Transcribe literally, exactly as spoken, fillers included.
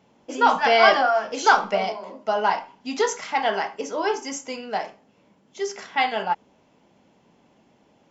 it's not bad it's not bad but like you just kinda like it's always this thing like just kinda like